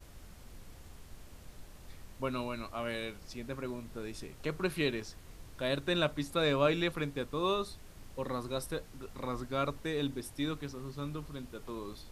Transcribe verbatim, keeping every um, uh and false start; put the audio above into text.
Bueno, bueno, a ver, siguiente pregunta. Dice, ¿qué prefieres? ¿Caerte en la pista de baile frente a todos o rasgaste, rasgarte el vestido que estás usando frente a todos?